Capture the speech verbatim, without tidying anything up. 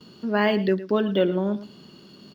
Vaille de Paul Delon